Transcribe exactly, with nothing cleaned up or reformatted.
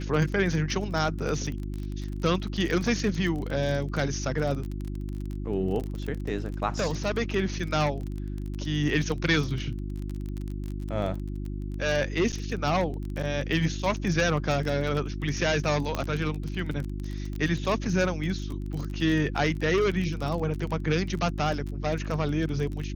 foram referências, não tinham nada, assim. Tanto que, eu não sei se você viu é, o Cálice Sagrado. Oh, com certeza, clássico. Então, sabe aquele final que eles são presos? Ah. É, esse final, é, eles só fizeram, aquela, aquela, os policiais estavam atrás de longo do filme, né? Eles só fizeram isso porque a ideia original era ter uma grande batalha com vários cavaleiros, aí um monte